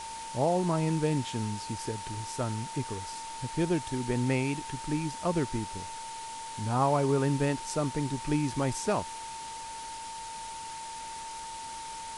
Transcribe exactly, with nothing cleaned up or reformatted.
"All my inventions," he said to his son Icarus, "have hitherto been made to please other people. Now I will invent something to please myself."